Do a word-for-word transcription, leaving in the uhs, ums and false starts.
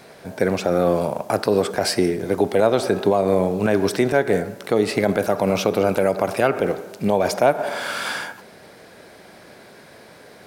Tenemos a, a todos casi recuperados, exceptuado Unai Bustinza, que, que hoy sí que ha empezado con nosotros a entrenar parcial, pero no va a estar.